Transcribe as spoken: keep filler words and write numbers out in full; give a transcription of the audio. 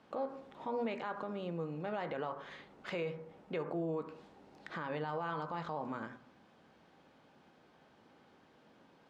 ก็ห้องเมคอัพก็มีมึงไม่เป็นไรเดี๋ยวเราโอเคเดี๋ยวกูหาเวลาว่างแล้วก็ให้เขาออกมา